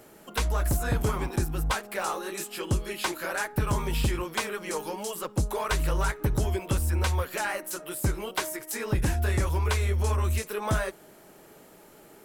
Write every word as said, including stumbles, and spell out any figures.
Плаксивим, він ріс без батька, але ріс чоловічим характером. Він щиро вірив, його муза покорить галактику. Він досі намагається досягнути всіх цілей, та його мрії вороги тримають.